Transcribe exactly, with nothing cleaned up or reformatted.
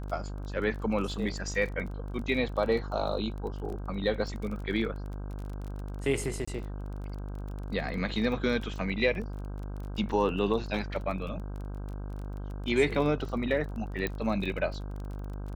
casa. O sea, ves cómo los zombies sí. se acercan. ¿Tú tienes pareja, hijos o familiar casi con los que vivas? Sí, sí, sí, sí. Ya, imaginemos que uno de tus familiares, tipo, los dos están escapando, ¿no? Y ves sí. que a uno de tus familiares como que le toman del brazo.